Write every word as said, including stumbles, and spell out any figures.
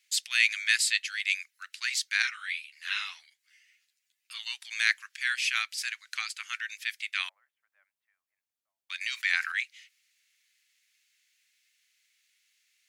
displaying a message reading, "Replace battery now." A local Mac repair shop said it would cost one hundred fifty dollars for them to install a new battery.